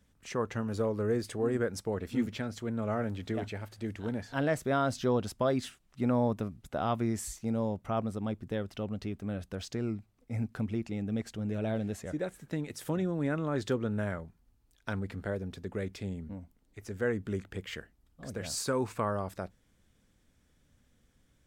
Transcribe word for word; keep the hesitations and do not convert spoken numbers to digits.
short term is all there is to worry about in sport. If you have a chance to win All Ireland, you do yeah. what you have to do to win it. And let's be honest, Joe, despite, you know, the the obvious, you know, problems that might be there with the Dublin team at the minute, they're still in completely in the mix to win the All Ireland this year. See, that's the thing. It's funny when we analyse Dublin now and we compare them to the great team, mm. it's a very bleak picture because oh, they're yeah. so far off that